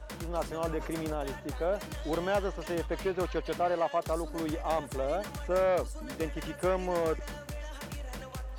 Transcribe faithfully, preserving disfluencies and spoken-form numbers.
Național de Criminalistică. Urmează să se efectueze o cercetare la fața locului amplă, să identificăm